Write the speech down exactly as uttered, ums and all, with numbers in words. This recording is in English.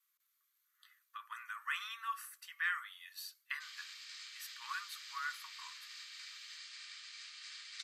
But when the reign of Tiberius ended, his poems were forgotten.